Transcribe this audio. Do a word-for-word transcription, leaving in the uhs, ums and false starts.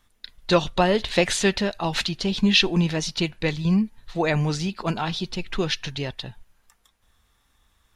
Doch bald wechselte auf die Technische Universität Berlin, wo er Musik und Architektur studierte.